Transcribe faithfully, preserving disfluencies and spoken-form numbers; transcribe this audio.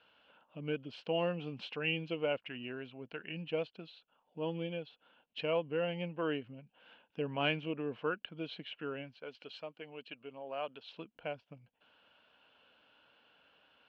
Amid the storms and strains of after years, with their injustice, loneliness, childbearing, and bereavement, their minds would revert to this experience as to something which had been allowed to slip past them.